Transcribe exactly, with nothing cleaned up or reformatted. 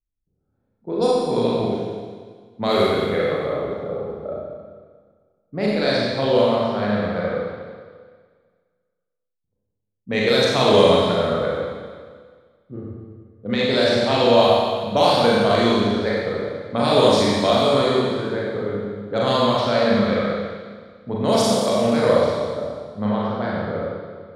Kun loppujen lopuksi, mä yritän kertoa uudestaan uudestaan. Meikäläiset haluaa maksaa enemmän veroja. Meikäläiset haluaa maksaa enemmän veroja. Hmm. Ja meikäläiset haluaa vahvempaa julkista sektoria. Mä haluan siis vahvempaa julkista sektoria ja mä haluan maksaa enemmän veroja. Mut nostakaa mun veroastetta. Mä maksan vähemmän veroja.